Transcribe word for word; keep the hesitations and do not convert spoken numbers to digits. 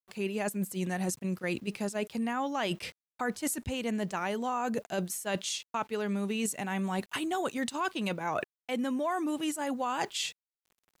Katie hasn't seen that has been great because I can now like participate in the dialogue of such popular movies. And I'm like, I know what you're talking about. And the more movies I watch,